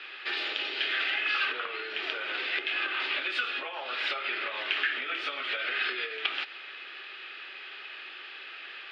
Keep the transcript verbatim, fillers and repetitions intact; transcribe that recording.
So really sad. And it's just raw, let's suck it raw. You look so much better. Yeah.